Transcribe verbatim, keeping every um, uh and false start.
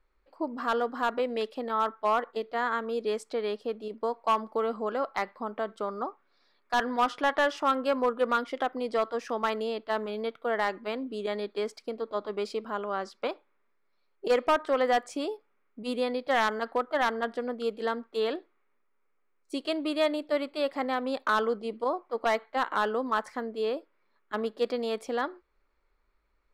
খুব ভালোভাবে মেখে নেওয়ার পর এটা আমি রেস্টে রেখে দিব কম করে হলেও এক ঘন্টার জন্য। কারণ মশলাটার সঙ্গে মুরগির মাংসটা আপনি যত সময় নিয়ে এটা ম্যারিনেট করে রাখবেন বিরিয়ানির টেস্ট কিন্তু তত বেশি ভালো আসবে। এরপর চলে যাচ্ছি বিরিয়ানিটা রান্না করতে। রান্নার জন্য দিয়ে দিলাম তেল। চিকেন বিরিয়ানি তৈরিতে এখানে আমি আলু দিব, তো কয়েকটা আলু মাঝখান দিয়ে আমি কেটে নিয়েছিলাম।